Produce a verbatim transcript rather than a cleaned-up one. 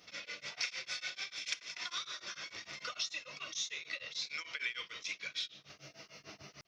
Casi lo consigues. No peleo con chicas.